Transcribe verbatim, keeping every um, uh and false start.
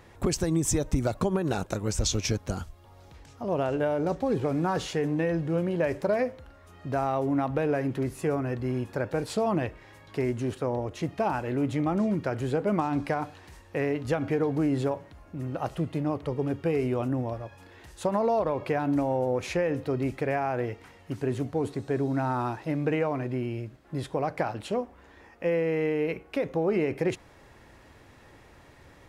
questa iniziativa? Com'è nata questa società? Allora, la, la Polison nasce nel duemilatré da una bella intuizione di tre persone che è giusto citare: Luigi Manunta, Giuseppe Manca e Giampiero Guiso, a tutti noto come Peio a Nuoro. Sono loro che hanno scelto di creare i presupposti per una embrione di, di scuola calcio eh, che poi è cresciuta.